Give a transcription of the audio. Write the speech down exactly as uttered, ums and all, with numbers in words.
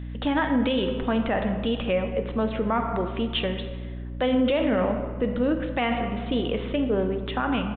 I cannot indeed point out in detail its most remarkable features, but in general, the blue expanse of the sea is singularly charming.